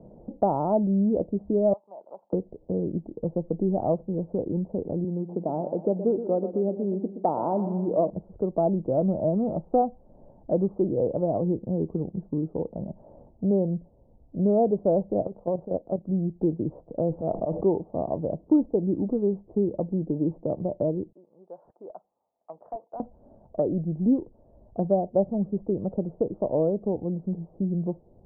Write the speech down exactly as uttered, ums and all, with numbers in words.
bare lige, og det siger jeg også med al respekt, øh, i, altså for det her afsnit, jeg sidder og indtaler lige nu til dig, at jeg ved godt, at det her, det er ikke bare lige om, at så skal du bare lige gøre noget andet, og så er du fri af at være afhængig af økonomiske udfordringer. Men noget af det første er trods alt at blive bevidst, altså at gå fra at være fuldstændig ubevidst til at blive bevidst om, hvad er det egentlig, der sker omkring dig og i dit liv, og hvad, hvad for nogle systemer kan du selv få øje på, hvor du ligesom kan sige, hvor